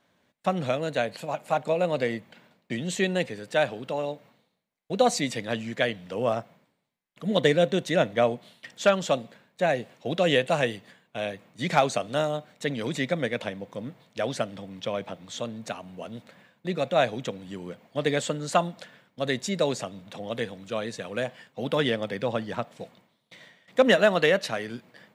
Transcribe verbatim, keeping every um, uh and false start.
分享咧，就係發發覺咧，我哋短宣咧，其實真係好多好多事情係預計唔到啊！咁我哋咧都只能夠相信，即係好多嘢都係誒倚靠神啦。正如好似今日嘅題目咁，有神同在，憑信站穩，呢個都係好重要嘅。我哋嘅信心，我哋知道神同我哋同在嘅時候咧，好多嘢我哋都可以克服。今日咧，我哋一齊